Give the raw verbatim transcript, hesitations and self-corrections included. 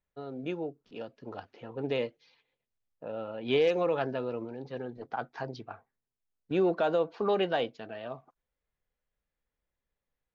어, 미국이었던 것 같아요. 근데 어, 여행으로 간다 그러면은 저는 이제 따뜻한 지방. 미국 가도 플로리다 있잖아요.